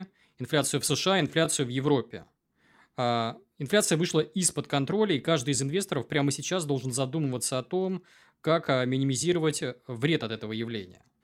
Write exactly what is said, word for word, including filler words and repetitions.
инфляцию в США, инфляцию в Европе. Инфляция вышла из-под контроля, и каждый из инвесторов прямо сейчас должен задумываться о том, как минимизировать вред от этого явления.